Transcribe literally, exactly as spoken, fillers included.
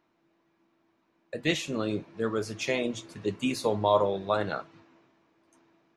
Additionally, there was a change to the diesel model lineup.